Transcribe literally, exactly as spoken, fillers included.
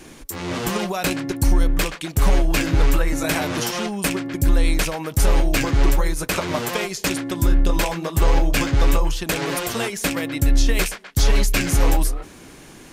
Blew out at the crib looking cold in the blaze. I had the shoes with the glaze on the toe, but the razor cut my face just a little on the low. Put the lotion in its place, ready to chase, chase these hoes.